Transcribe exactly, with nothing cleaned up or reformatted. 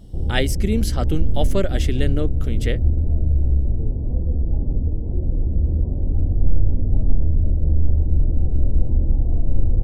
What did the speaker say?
Ice creams हातूंत offer आशिल्ले नग खंयचे?